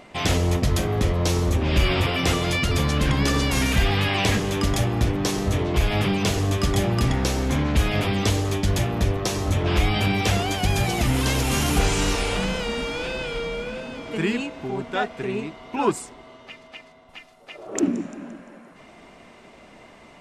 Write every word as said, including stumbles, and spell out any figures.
tri puta tri plus.